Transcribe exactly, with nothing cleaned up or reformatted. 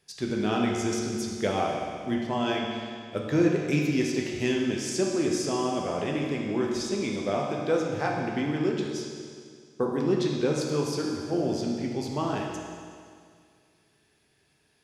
to the non-existence of God, replying, "A good atheistic hymn is simply a song about anything worth singing about that doesn't happen to be religious. But religion does fill certain holes in people's minds.